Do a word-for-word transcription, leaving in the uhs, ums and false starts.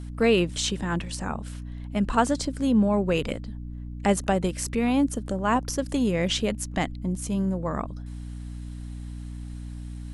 grave she found herself, and positively more weighted, as by the experience of the lapse of the years she had spent in seeing the world.